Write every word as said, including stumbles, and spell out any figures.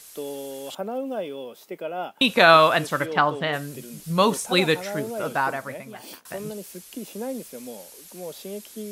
Nico and sort of tells him mostly the truth about everything that happened.